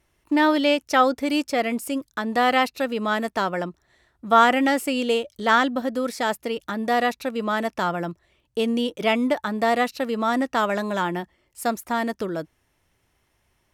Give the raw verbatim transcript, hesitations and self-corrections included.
ലക്നൗവിലെ ചൗധരി ചരൺ സിംഗ് അന്താരാഷ്ട്ര വിമാനത്താവളം, വാരണാസിയിലെ ലാൽ ബഹദൂർ ശാസ്ത്രി അന്താരാഷ്ട്ര വിമാനത്താവളം എന്നീ രണ്ട് അന്താരാഷ്ട്ര വിമാനത്താവളങ്ങളാണ് സംസ്ഥാനത്തുള്ളത്.